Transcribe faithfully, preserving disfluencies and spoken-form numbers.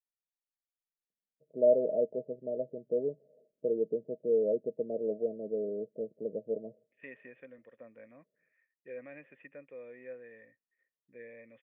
Claro, hay cosas malas en todo, pero yo pienso que hay que tomar lo bueno de estas plataformas. Sí, sí, eso es lo importante, ¿no? Y además necesitan todavía de de nos